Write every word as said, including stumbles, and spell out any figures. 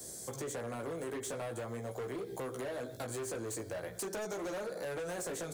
ಮೂರ್ತಿ ಶರಣರು ನಿರೀಕ್ಷಣಾ ಜಾಮೀನು ಕೋರಿ ಕೋರ್ಟ್ಗೆ ಅರ್ಜಿ ಸಲ್ಲಿಸಿದ್ದಾರೆ. ಚಿತ್ರದುರ್ಗದ ಎರಡನೇ ಸೆಷನ್ಸ್